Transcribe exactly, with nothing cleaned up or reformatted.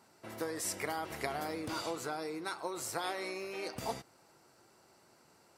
To je zkrátka raj, naozaj, naozaj.